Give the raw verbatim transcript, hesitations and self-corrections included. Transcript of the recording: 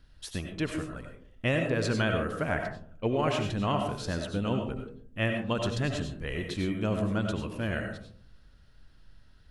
think differently. And as a matter of fact, a Washington office has been opened, and much attention paid to governmental affairs.